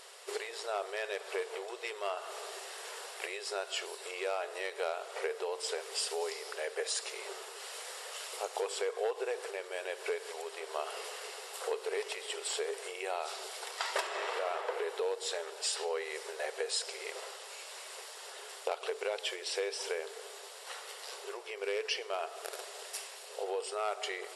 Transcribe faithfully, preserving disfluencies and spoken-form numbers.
Prizna mene pred ljudima, priznaću i ja njega pred Ocem svojim nebeskim. Ako se odrekne mene pred ljudima, odreći ću se i ja njega pred Ocem svojim nebeskim. Dakle, braćo i sestre, drugim rečima, ovo znači